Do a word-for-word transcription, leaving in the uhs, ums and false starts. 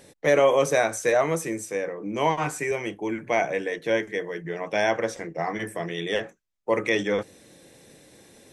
Pero, o sea, seamos sinceros, no ha sido mi culpa el hecho de que pues, yo no te haya presentado a mi familia, porque yo